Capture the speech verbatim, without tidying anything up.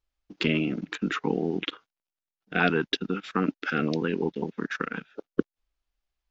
gain controlled added to the front panel labelled Overdrive.